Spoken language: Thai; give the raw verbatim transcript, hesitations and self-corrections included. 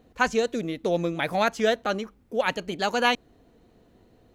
ถ้าเชื้ออยู่ในตัวมึงหมายความว่าเชื้อตอนนี้กูอาจจะติดแล้วก็ได้